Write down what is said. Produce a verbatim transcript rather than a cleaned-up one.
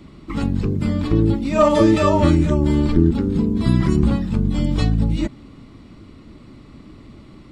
Yo, yo, yo.